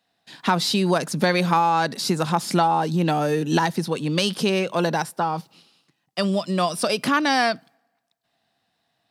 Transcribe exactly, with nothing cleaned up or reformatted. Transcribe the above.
how she works very hard. She's a hustler, you know, life is what you make it, all of that stuff and whatnot. So it kind of,